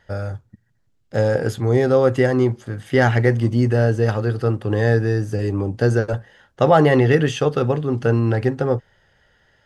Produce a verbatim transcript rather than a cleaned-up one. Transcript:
آه، اسمه ايه دوت يعني ف- فيها حاجات جديدة زي حديقة انطونيادس زي المنتزه. طبعا يعني غير الشاطئ برضو انت انك انت ما